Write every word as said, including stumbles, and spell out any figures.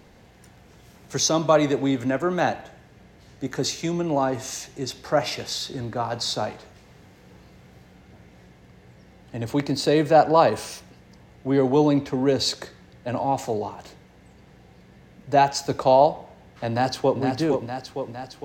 for somebody that we've never met, because human life is precious in God's sight. And if we can save that life, we are willing to risk an awful lot. That's the call, and that's what we do. And that's what, and that's what